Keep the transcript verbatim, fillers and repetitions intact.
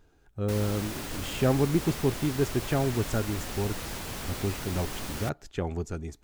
Uh, și am vorbit cu sportivi despre ce au învățat din sport atunci când au câștigat, ce au învățat din